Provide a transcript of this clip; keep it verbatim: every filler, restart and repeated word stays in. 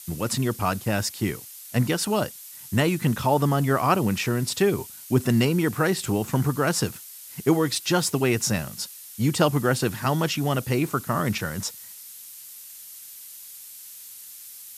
what's in your podcast queue. And guess what? Now you can call them on your auto insurance too with the Name Your Price tool from Progressive. It works just the way it sounds. You tell Progressive how much you want to pay for car insurance.